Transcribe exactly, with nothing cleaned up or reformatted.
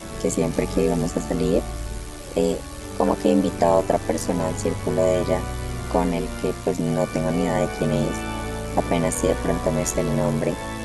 que siempre que íbamos a salir, eh, como que invita a otra persona al círculo de ella, con el que pues no tengo ni idea de quién es, apenas si de pronto me sé el nombre.